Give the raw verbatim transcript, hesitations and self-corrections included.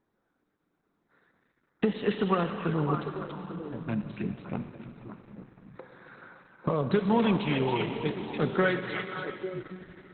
This is the word of the Lord. Well, good morning to you all. It's a great